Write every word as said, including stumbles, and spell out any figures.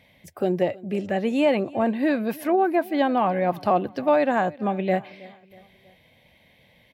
kunde bilda regering. Och en huvudfråga för januariavtalet, det var ju det här att man ville